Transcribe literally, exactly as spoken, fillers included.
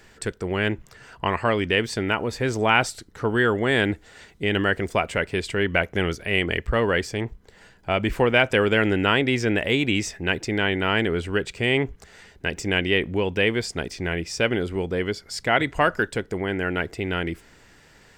took the win on a Harley Davidson. That was his last career win in American Flat Track history. Back then it was A M A Pro Racing. Uh, before that, they were there in the nineties and the eighties. nineteen ninety-nine, it was Rich King. nineteen ninety-eight, Will Davis. nineteen ninety-seven, it was Will Davis. Scotty Parker took the win there in nineteen ninety.